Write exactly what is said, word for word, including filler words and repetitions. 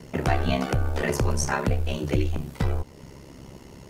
Ser valiente, responsable e inteligente.